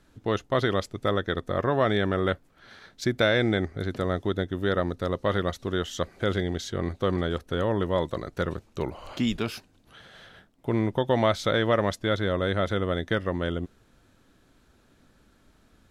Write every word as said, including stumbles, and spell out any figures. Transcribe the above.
Pois Pasilasta tällä kertaa Rovaniemelle. Sitä ennen esitellään kuitenkin vieraamme täällä Pasilan studiossa Helsingin mission toiminnanjohtaja Olli Valtonen. Tervetuloa. Kiitos. Kun koko maassa ei varmasti asia ole ihan selvä, niin kerro meille.